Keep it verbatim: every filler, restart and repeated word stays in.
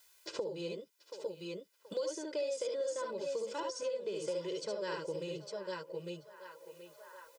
Phổ biến, phổ biến. Mỗi sư kê sẽ đưa ra một phương pháp riêng để rèn luyện cho gà của mình, cho gà của mình.